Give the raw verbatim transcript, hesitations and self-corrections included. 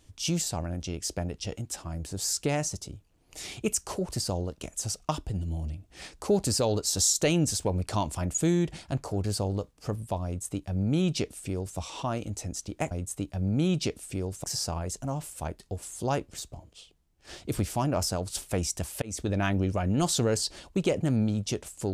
reduce our energy expenditure in times of scarcity. It's cortisol that gets us up in the morning, cortisol that sustains us when we can't find food, and cortisol that provides the immediate fuel for high intensity exercise, the immediate fuel for exercise and our fight or flight response. If we find ourselves face to face with an angry rhinoceros, we get an immediate full